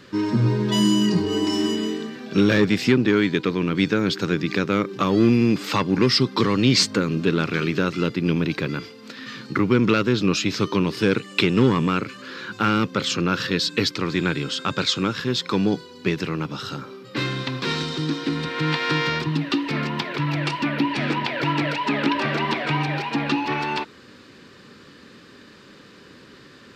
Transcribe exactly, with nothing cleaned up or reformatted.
La edición de hoy de Toda una Vida está dedicada a un fabuloso cronista de la realidad latinoamericana. Rubén Blades nos hizo conocer que no amar a personajes extraordinarios, a personajes como Pedro Navaja.